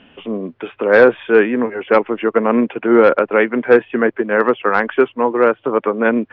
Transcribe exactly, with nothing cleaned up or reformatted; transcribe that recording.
some distress, uh, you know yourself, if you're going on to do a, a driving test, you might be nervous or anxious and all the rest of it, and then